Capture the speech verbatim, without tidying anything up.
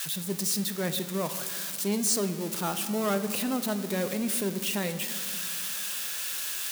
out of the disintegrated rock. The insoluble part, moreover, cannot undergo any further change.